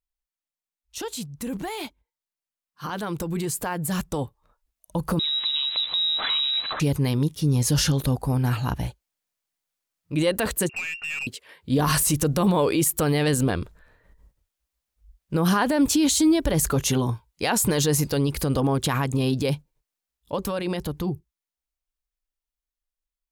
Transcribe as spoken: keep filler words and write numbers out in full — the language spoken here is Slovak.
Čo ti drbe? Hádam, to bude stáť za to. Oko čiernej mikine so šeltovkou na hlave. Kde to chce Ja si to domov isto nevezmem. No hádam ti ešte nepreskočilo. Jasné, že si to nikto domov ťahať nejde. Otvoríme to tu.